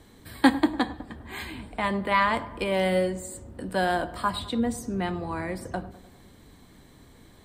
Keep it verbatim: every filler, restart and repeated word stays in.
And that is the posthumous memoirs of